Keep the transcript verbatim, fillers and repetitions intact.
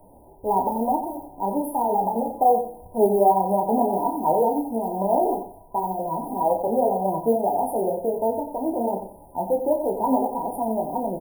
là ba mét, ở phía sau là ba mét tư. Thì nhà của mình nhỏ hậu lắm, nhà mới nè, và nhỏ hậu cũng như là nhà riêng lẻ thì Kiên Cố chắc chắn cho mình. Ở phía trước thì có một cái khoảng sân nhỏ mình